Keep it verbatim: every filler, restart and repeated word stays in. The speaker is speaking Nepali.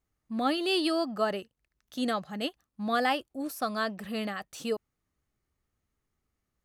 मैले यो गरेँ किनभने मलाई उसँग घृणा थियो।